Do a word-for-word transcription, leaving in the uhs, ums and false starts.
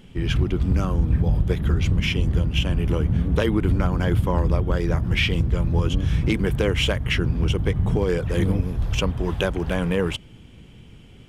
would have known what Vickers machine gun sounded like. They would have known how far that way that machine gun was. Even if their section was a bit quiet, they go, some poor devil down there is